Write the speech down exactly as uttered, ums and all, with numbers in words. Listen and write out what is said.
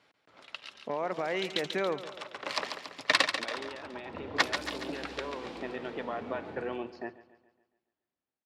और भाई कैसे हो? भाई यार मैं ठीक हूँ यार, तुम कैसे हो? इतने दिनों के बाद बात कर रहे हो मुझसे।